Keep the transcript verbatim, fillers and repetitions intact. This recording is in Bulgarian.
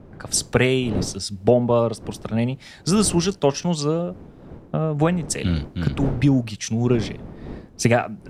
такъв спрей или с бомба разпространени, за да служат точно за а, военни цели, mm-hmm. като биологично оръжие. Сега,